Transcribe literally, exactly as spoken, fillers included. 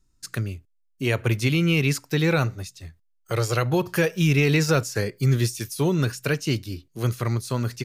рисками и определение риск-толерантности, разработка и реализация инвестиционных стратегий в информационных технологиях,